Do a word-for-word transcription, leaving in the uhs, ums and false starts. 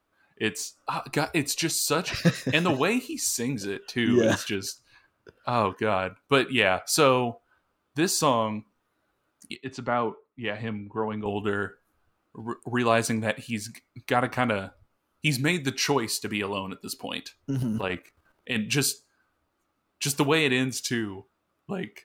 It's oh God, it's just such, and the way he sings it too yeah. is just, oh God. But yeah, so this song, it's about yeah him growing older, r- realizing that he's got to kind of, he's made the choice to be alone at this point, mm-hmm. like, and just just the way it ends too, like